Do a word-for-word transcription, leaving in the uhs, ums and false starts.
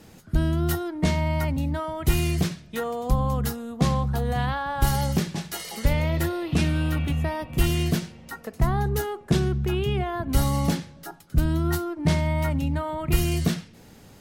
船に乗り夜を払うれる指先傾くピアノ船に乗り